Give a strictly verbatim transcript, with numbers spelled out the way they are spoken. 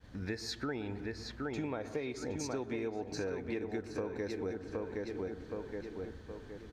this screen, this screen to my face and still be able to get a good focus with focus with focus with focus.